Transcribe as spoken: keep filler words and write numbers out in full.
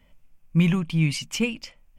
Melodiøsitet